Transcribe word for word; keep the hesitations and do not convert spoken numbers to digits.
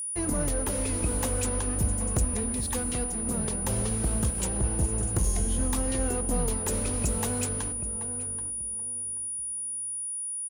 Моя милая, вернись ко мне, ты моя милая, ты же моя половина.